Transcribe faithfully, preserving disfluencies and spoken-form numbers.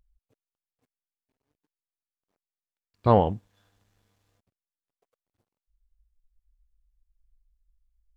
Tamam.